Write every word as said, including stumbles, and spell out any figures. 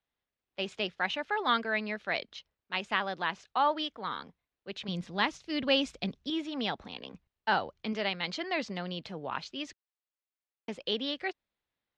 They stay fresher for longer in your fridge. My salad lasts all week long, which means less food waste and easy meal planning. Oh, and did I mention there's no need to wash these? Because eighty acres